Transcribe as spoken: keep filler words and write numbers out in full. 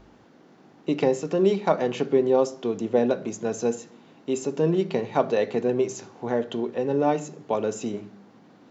it can certainly help entrepreneurs to develop businesses it certainly can help the academics who have to analyse policy